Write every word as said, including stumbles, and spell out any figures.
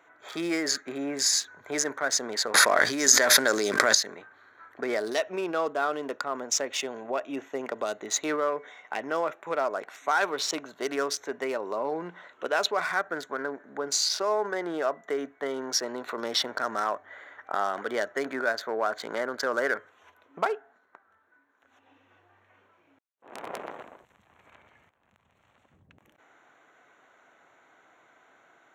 he is he's he's impressing me so far. He is definitely impressing me. But yeah, let me know down in the comment section what you think about this hero. I know I've put out like five or six videos today alone, but that's what happens when when so many update things and information come out. Um, but yeah, thank you guys for watching, and until later, bye.